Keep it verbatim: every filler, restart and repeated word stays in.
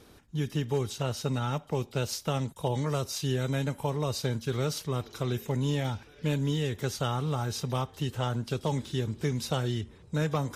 อยู่ที่โบสถ์ศาสนาโปรเตสแตนต์ของรัสเซียในนครลอสแอนเจลิสรัฐแคลิฟอร์เนียแม้นมีเอกสารหลายฉบับที่ท่านจะต้องเขียนตื่มใส่ในบาง